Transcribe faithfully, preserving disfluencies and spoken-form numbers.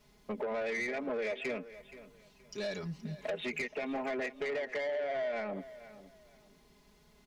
con la debida moderación. Claro. Así que estamos a la espera acá